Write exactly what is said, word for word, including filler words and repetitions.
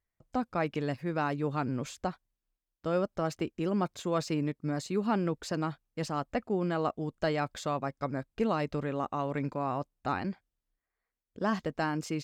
toivottaa kaikille hyvää juhannusta. Toivottavasti ilmat suosii nyt myös juhannuksena ja saatte kuunnella uutta jaksoa vaikka mökkilaiturilla aurinkoa ottaen. Lähdetään siis